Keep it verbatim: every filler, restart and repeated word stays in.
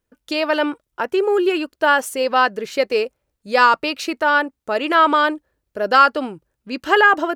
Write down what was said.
केवलम् अतिमूल्ययुक्ता सेवा दृश्यते या अपेक्षितान् परिणामान् प्रदातुं विफला भवति।